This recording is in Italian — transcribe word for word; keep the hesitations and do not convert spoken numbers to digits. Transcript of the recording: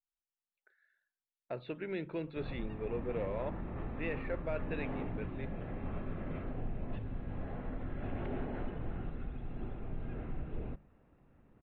Al suo primo incontro singolo, però, riesce a battere Kimberly.